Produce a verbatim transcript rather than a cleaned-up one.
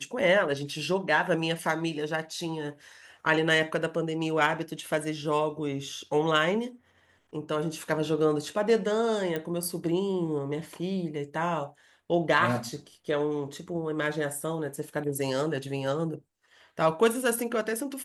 com ela, a gente jogava, a minha família já tinha, ali na época da pandemia, o hábito de fazer jogos online, então a gente ficava jogando tipo a dedanha com meu sobrinho, minha filha e tal, ou Ah, Gartic, que é um tipo uma imagem e ação, né, de você ficar desenhando, adivinhando, tal, coisas assim que eu até sinto